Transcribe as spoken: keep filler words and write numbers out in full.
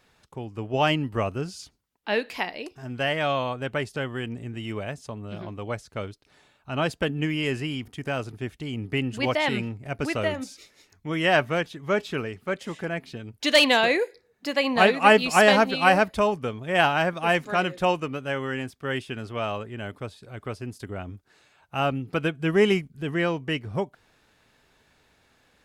called the Wine Brothers. Okay. And they are they're based over in, in the U S on the mm-hmm. on the West Coast. And I spent New Year's Eve twenty fifteen binge With watching them. episodes. With them. Well, yeah, virtu- virtually, virtual connection. Do they know? Do they know I, that I've, you spent I have, New I have told them. Yeah, I have. That's I've brilliant. kind of told them that they were an inspiration as well. You know, across across Instagram. Um, but the the really the real big hook